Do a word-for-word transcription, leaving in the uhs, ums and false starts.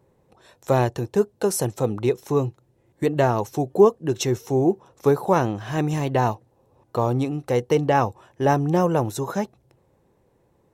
và thưởng thức các sản phẩm địa phương. Huyện đảo Phú Quốc được trời phú với khoảng hai mươi hai đảo. Có những cái tên đảo làm nao lòng du khách.